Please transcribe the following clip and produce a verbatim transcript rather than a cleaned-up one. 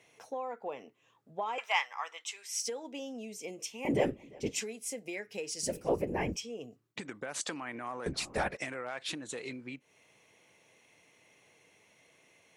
chloroquine. Why then are the two still being used in tandem to treat severe cases of COVID nineteen? To the best of my knowledge, that interaction is an in vitro.